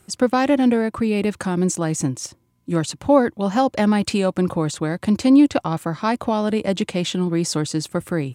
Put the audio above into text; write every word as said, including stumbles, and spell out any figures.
is provided under a Creative Commons license. Your support will help M I T OpenCourseWare continue to offer high-quality educational resources for free.